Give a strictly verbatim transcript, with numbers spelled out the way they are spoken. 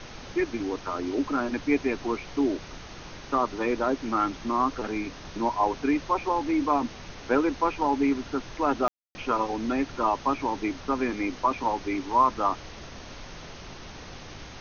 iedzīvotāji, jo Ukraina ir pietiekoši tuvu. Tāda veida aicinājums nāk arī no Austrijas pašvaldībām. Vēl ir pašvaldības, kas slēdzās iekšā, un mēs kā pašvaldības savienība pašvaldību vārdā